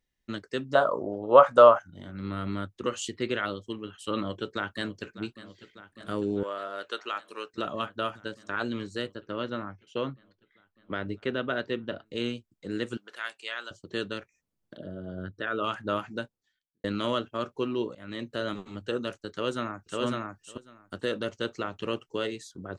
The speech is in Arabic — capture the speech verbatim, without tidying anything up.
إنك تبدأ وواحدة، واحدة، يعني ما ما تروحش تجري على طول بالحصان أو تطلع كانتر بيه أو تطلع trot لأ، واحدة، واحدة تتعلم إزاي تتوازن على الحصان، بعد كده بقى تبدأ إيه الlevel بتاعك يعلى، فتقدر آآ تعلى واحدة، واحدة، لإن هو الحوار كلّه يعني أنت لمّا تقدر تتوازن على الحصان هتقدر تطلع trot كويس، وبعد